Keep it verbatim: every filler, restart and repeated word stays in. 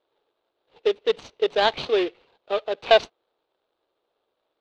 It, it's, it's actually a, a test